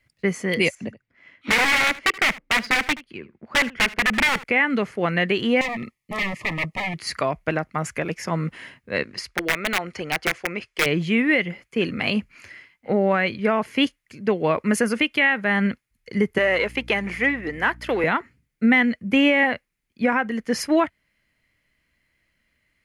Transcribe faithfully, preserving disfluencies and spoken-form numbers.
Precis. Det, det. Men jag fick upp, alltså jag fick, självklart, det brukar jag ändå få när det är någon form av budskap eller att man ska liksom spå med någonting, att jag får mycket djur till mig. Och jag fick då, men sen så fick jag även lite, jag fick en runa tror jag. Men det, jag hade lite svårt